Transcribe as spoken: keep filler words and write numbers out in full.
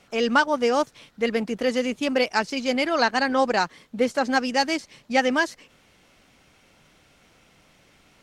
El Mago de Oz del veintitrés de diciembre al seis de enero, la gran obra de estas Navidades, y además